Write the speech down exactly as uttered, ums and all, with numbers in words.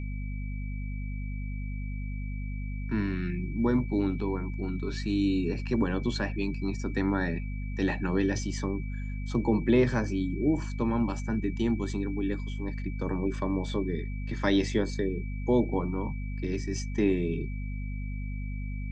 Mm, buen punto, buen punto. Sí, es que bueno, tú sabes bien que en este tema de, de las novelas sí son, son complejas y uff, toman bastante tiempo, sin ir muy lejos, un escritor muy famoso que, que falleció hace poco, ¿no? Que es este